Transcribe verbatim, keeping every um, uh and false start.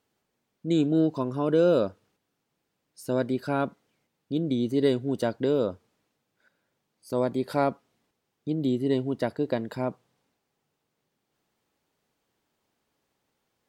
นี่หมู่ของเราเด้อสวัสดีครับยินดีที่ได้เราจักเด้อสวัสดีครับยินดีที่ได้เราจักคือกันครับ